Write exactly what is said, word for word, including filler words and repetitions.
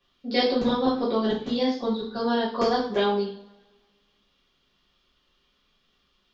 Ya tomaba fotografías con su cámara Kodak Brownie.